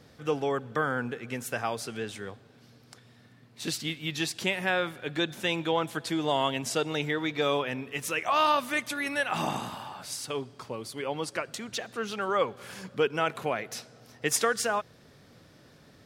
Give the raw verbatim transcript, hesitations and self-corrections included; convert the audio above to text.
the Lord burned against the house of Israel. It's just you, you just can't have a good thing going for too long, and suddenly here we go, and it's like, oh, victory, and then, oh, so close. We almost got two chapters in a row, but not quite. It starts out